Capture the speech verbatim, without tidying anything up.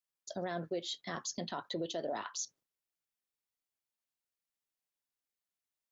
around which apps can talk to which other apps.